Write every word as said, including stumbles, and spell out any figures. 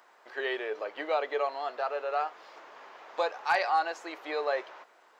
created, like, you got to get on one, da da da da. But I honestly feel like